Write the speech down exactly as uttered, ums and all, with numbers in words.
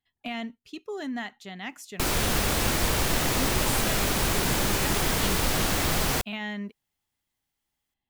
And people in that Gen X generation, and